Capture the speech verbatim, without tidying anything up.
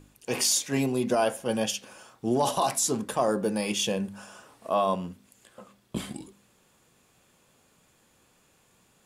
extremely dry finish, lots of carbonation. Um,